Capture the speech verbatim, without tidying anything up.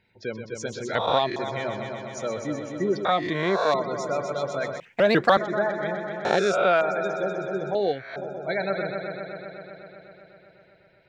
him, essentially. I prompted him. So he, he was prompting me for all this stuff, and I was like, I need to prompt you back, man. I just, uh, I just dug this hole. I got nothing.